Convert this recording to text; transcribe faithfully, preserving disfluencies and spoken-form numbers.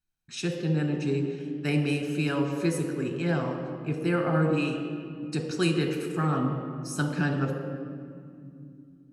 shift in energy. They may feel physically ill if they're already depleted from some kind of a